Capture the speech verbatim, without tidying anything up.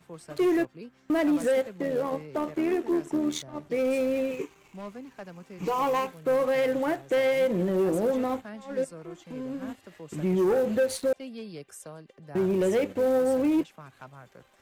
جلو Lisette, entends-tu le coucou chanter? Dans la forêt lointaine, on entend le coucou du haut de son. Il répond oui.